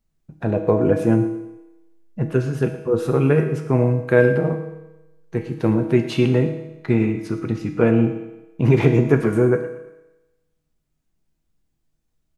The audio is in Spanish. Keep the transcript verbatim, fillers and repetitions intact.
a la población. Entonces el pozole es como un caldo de jitomate y chile que su principal ingrediente pues es